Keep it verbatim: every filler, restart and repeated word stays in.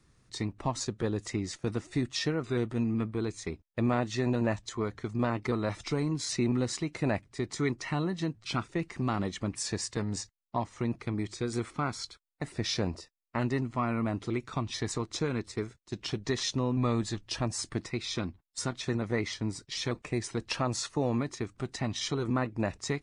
Possibilities for the future of urban mobility. Imagine a network of maglev trains seamlessly connected to intelligent traffic management systems, offering commuters a fast, efficient, and environmentally conscious alternative to traditional modes of transportation. Such innovations showcase the transformative potential of magnetic